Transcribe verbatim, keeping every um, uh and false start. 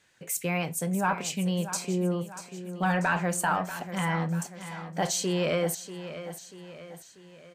experience, a new opportunity to learn about herself, and that she is